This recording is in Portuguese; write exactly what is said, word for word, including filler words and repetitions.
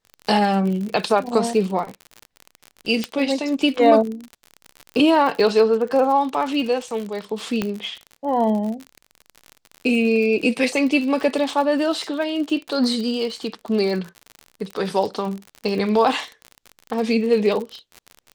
hum, apesar de Oh, conseguir voar. E depois muito tenho tipo uma. fiel. Yeah, eles, eles acasalam para a vida, são bem fofinhos. Oh, E, e depois tenho tipo uma catrafada deles que vêm tipo todos os dias, tipo comer. E depois voltam a ir embora à vida deles.